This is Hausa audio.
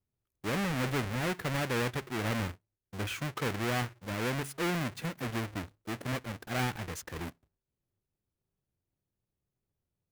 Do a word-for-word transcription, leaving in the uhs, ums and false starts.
Wannan wajen ya yi kama da wata ƙorama da shukar ruwa da wani tsauni can a gefe ko kuma ƙanƙara a daskare.